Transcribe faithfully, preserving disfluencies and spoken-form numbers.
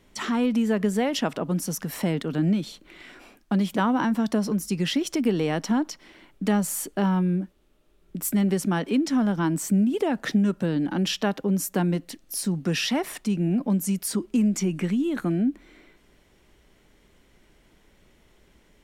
Teil dieser Gesellschaft, ob uns das gefällt oder nicht. Und ich glaube einfach, dass uns die Geschichte gelehrt hat, dass, ähm, jetzt nennen wir es mal Intoleranz, niederknüppeln, anstatt uns damit zu beschäftigen und sie zu integrieren,